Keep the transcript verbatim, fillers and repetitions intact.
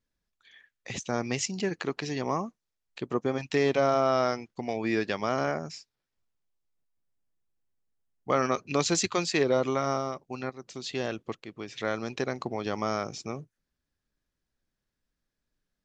Esta Messenger creo que se llamaba, que propiamente eran como videollamadas. Bueno, no, no sé si considerarla una red social porque pues realmente eran como llamadas, ¿no?